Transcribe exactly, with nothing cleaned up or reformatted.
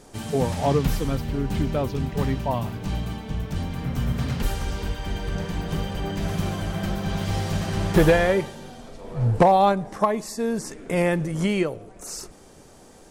for autumn semester two thousand twenty-five. Today, bond prices and yields.